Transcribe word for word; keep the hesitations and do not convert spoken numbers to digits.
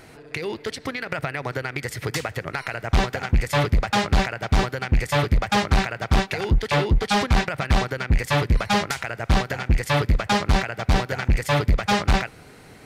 Que eu tô tipo Nina Bravanel, mandando a mídia se fuder, batendo na cara da p, mandando a mídia se fuder, batendo na cara da p, mandando a mídia se fuder, batendo na cara da p. Que eu tô tipo, tô tipo Nina Bravanel, mandando a mídia se fuder, batendo na cara da p, mandando a mídia se fuder, batendo na cara da p, mandando a mídia se fuder, batendo na cara.